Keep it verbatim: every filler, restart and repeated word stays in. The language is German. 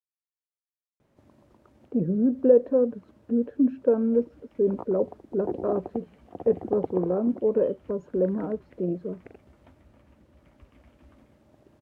Die Hüllblätter des Blütenstandes sind laubblattartig, etwa so lang oder etwas länger als dieser.